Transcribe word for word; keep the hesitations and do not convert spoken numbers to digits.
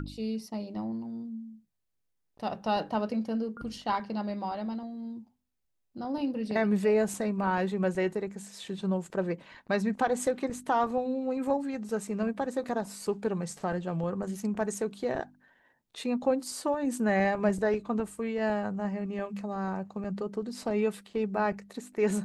Isso aí não, não... Tá, tá- tava tentando puxar aqui na memória, mas não, não lembro É, me direito. veio essa imagem, mas aí eu teria que assistir de novo para ver. Mas me pareceu que eles estavam envolvidos, assim. Não me pareceu que era super uma história de amor, mas assim, me pareceu que é- tinha condições, né? Mas daí, quando eu fui ah, na reunião que ela comentou tudo isso aí, eu fiquei, bah, que tristeza.